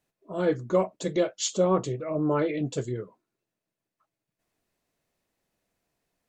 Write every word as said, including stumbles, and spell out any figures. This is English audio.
I've got to get started on my interview.